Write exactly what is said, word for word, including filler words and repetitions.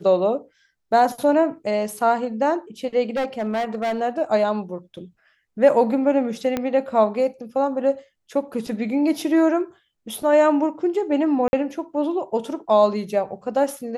dolu. Ben sonra e, sahilden içeriye girerken merdivenlerde ayağımı burktum. Ve o gün böyle müşterimle kavga ettim falan, böyle çok kötü bir gün geçiriyorum. Üstüne ayağım burkunca benim moralim çok bozuldu. Oturup ağlayacağım. O kadar sinirlerim